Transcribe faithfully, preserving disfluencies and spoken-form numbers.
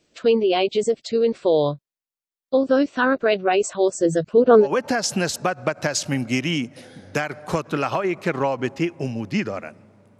between the ages of two and four. Although thoroughbred race horses are put on the متفاوت است نسبت به تصمیم گیری در کتله‌هایی که رابطه عمودی دارند.